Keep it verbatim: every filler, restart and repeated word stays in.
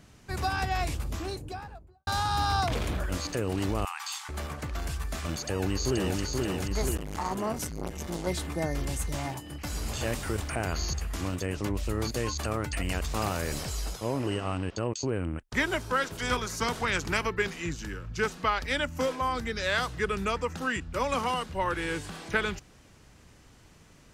Everybody, he's got a blow! Until we watch. Until we sleep. Until we sleep. This almost makes me wish Billy was here. Check Crit Past, Monday through Thursday starting at five. Only on Adult Swim. Getting a fresh deal at Subway has never been easier. Just buy any footlong in the app, get another free. The only hard part is telling